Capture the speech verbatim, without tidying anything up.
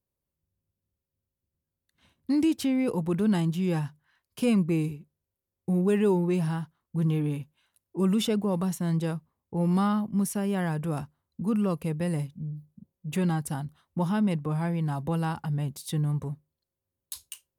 Ndị chịrị obodo Naịjirịa kemgbe nnwere onwe ha gụnyere Olusegun Obasanjo, Umar Musa Yar'Adua, Goodluck Ebele Jonathan, Muhammadu Buhari na Bola Ahmed Tinubu.